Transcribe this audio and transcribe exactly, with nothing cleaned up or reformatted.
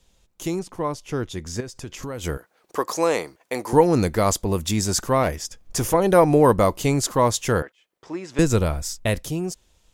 King's Cross Church exists to treasure, proclaim, and grow in the gospel of Jesus Christ. To find out more about King's Cross Church, please visit us at King's